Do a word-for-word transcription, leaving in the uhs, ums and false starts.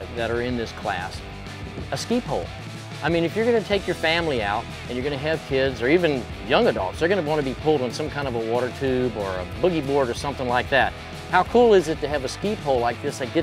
that are in this class a ski pole. I mean, if you're going to take your family out and you're going to have kids or even young adults, they're going to want to be pulled on some kind of a water tube or a boogie board or something like that. How cool is it to have a ski pole like this that gets